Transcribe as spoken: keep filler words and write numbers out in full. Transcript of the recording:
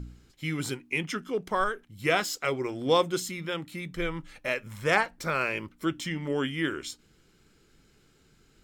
He was an integral part. Yes, I would have loved to see them keep him at that time for two more years.